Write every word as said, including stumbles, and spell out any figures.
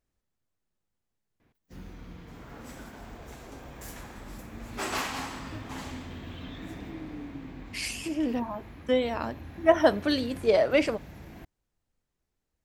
是啊，对呀，也很不理解为什么